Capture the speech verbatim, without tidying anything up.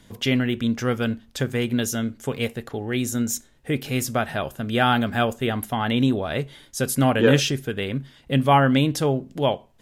I've generally been driven to veganism for ethical reasons. Who cares about health? I'm young, I'm healthy, I'm fine anyway. So it's not an yeah. issue for them. Environmental, well,